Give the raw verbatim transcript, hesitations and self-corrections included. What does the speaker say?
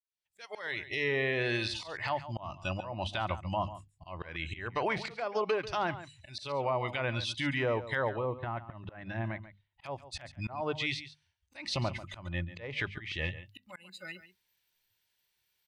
February is Heart Health Month, and we're almost out of the month already here, but we've still got a little bit of time. And so uh, we've got in the studio Carol Wilcock from Dynamic Health Technologies. Thanks so much for coming in today. Sure appreciate it. Good morning, Troy.